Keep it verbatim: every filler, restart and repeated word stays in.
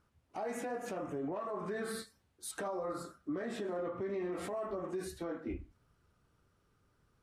I said something. One of these scholars mentioned an opinion in front of this twenty.